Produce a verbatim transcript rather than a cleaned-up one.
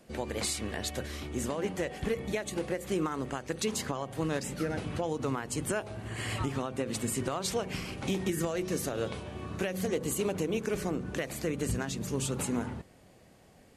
pogrešim nešto. Izvolite, pre, ja ću da predstavim Anu Patrčić, hvala puno jer si ti onako poludomaćica i hvala tebi što si došla i izvolite sada, predstavljate se, imate mikrofon, predstavite se našim slušalcima.